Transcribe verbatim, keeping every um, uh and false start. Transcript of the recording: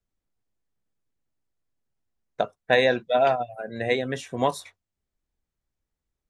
طب تخيل بقى ان هي مش في مصر.